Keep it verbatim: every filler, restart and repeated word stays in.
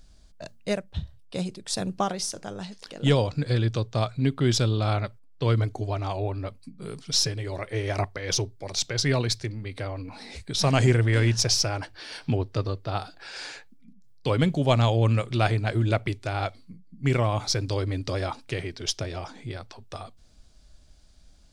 E R P-kehityksen parissa tällä hetkellä? Joo, eli tota, nykyisellään toimenkuvana on Senior E R P Support Specialisti, mikä on sanahirviö itsessään, mutta tota, toimenkuvana on lähinnä ylläpitää Miraa, sen toimintoja, kehitystä ja, ja tota,